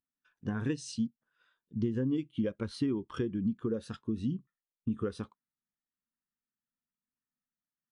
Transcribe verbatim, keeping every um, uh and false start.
d'un récit des années qu'il a passées auprès de Nicolas Sarkozy. Nicolas Sarkozy